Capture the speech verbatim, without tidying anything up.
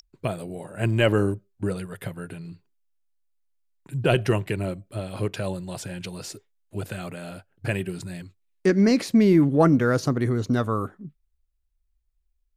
by the war and never really recovered, and died drunk in a, a hotel in Los Angeles without a penny to his name. It makes me wonder, as somebody who has never